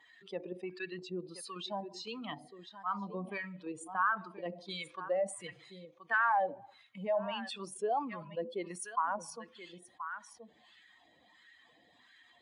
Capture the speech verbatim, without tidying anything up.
que a Prefeitura de Rio do Sul já tinha lá no governo do estado para que pudesse estar realmente usando daquele espaço.